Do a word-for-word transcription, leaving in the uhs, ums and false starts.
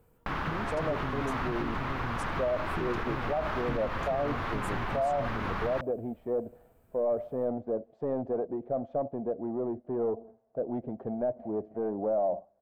So much energy that is reflected of Christ and the cross and the blood that he shed for our sins, that sins that it becomes something that we really feel that we can connect with very well.